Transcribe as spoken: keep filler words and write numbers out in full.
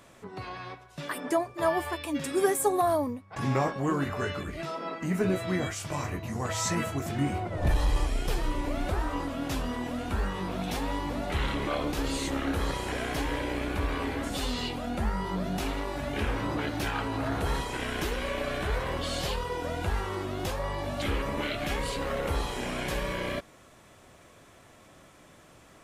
I don't know if I can do this alone. Do not worry, Gregory. Even if we are spotted, you are safe with me.